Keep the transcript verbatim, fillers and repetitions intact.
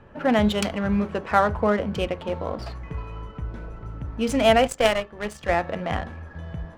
print engine and remove the power cord and data cables. Use an anti-static wrist strap and mat.